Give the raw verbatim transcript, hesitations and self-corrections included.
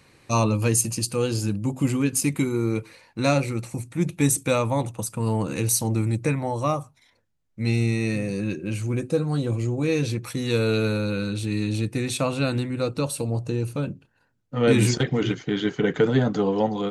Ah, la Vice City Stories, j'ai beaucoup joué. Tu sais que là, je trouve plus de P S P à vendre parce qu'elles sont devenues tellement rares. Mais je voulais tellement y rejouer. J'ai pris, euh, j'ai, j'ai téléchargé un émulateur sur mon téléphone Ouais, et mais je, c'est vrai que moi j'ai fait, j'ai fait la connerie hein, de revendre